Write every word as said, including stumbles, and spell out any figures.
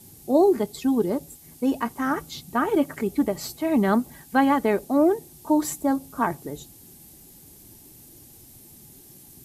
All the true ribs, they attach directly to the sternum via their own costal cartilage.